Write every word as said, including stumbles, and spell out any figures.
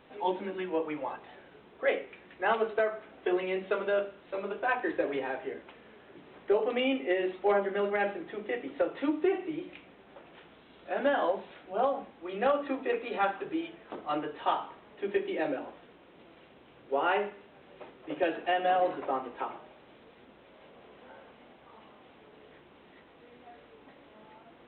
ultimately what we want. Great. Now let's start filling in some of the some of the factors that we have here. Dopamine is four hundred milligrams and two fifty. So two fifty milliliters, well, we know two fifty has to be on the top, two fifty milliliters. Why? Because mLs is on the top.